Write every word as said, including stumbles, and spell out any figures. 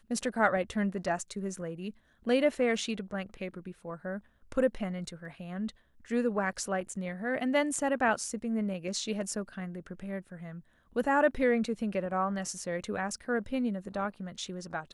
Mister Cartwright turned the desk to his lady, laid a fair sheet of blank paper before her, put a pen into her hand, drew the wax lights near her, and then set about sipping the negus she had so kindly prepared for him, without appearing to think it at all necessary to ask her opinion of the document she was about